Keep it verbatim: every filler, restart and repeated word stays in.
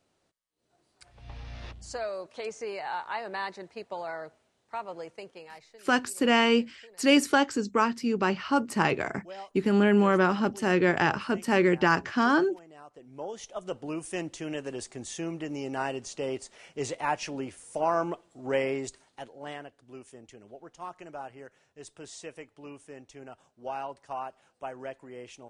So, Casey, uh, I imagine people are probably thinking I should Flex today. Today's Flex is brought to you by HubTiger. You can learn more about HubTiger at hub tiger dot com. That most of the bluefin tuna that is consumed in the United States is actually farm-raised Atlantic bluefin tuna. What we're talking about here is Pacific bluefin tuna, wild-caught by recreational